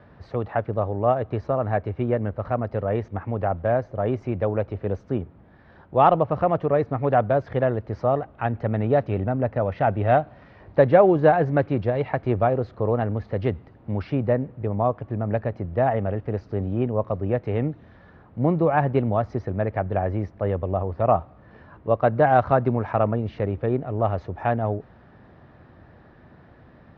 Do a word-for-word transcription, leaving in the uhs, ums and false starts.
سعود حفظه الله اتصالا هاتفيا من فخامة الرئيس محمود عباس رئيس دولة فلسطين. وأعرب فخامة الرئيس محمود عباس خلال الاتصال عن تمنياته للمملكة وشعبها تجاوز أزمة جائحة فيروس كورونا المستجد، مشيدا بمواقف المملكة الداعمة للفلسطينيين وقضيتهم منذ عهد المؤسس الملك عبد العزيز طيب الله ثراه. وقد دعا خادم الحرمين الشريفين الله سبحانه